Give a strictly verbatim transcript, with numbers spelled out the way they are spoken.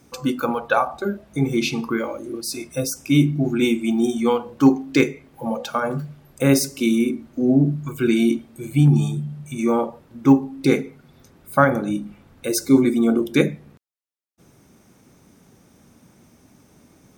To become a doctor in Haitian Creole, you will say, est-ce que vous voulez venir un docteur? One more time. Est-ce que vous voulez venir un docteur? Finally, est-ce que vous voulez venir un docteur?